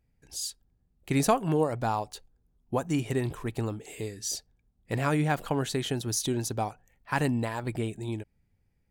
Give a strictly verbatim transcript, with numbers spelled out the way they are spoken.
Can you talk more about what the hidden curriculum is and how you have conversations with students about how to navigate the university?